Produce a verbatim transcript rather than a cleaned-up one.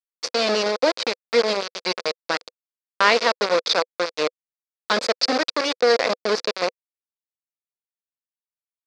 Sammy, what you really need to do to make money, I have the workshop for you. On September twenty-third, I'm hosting my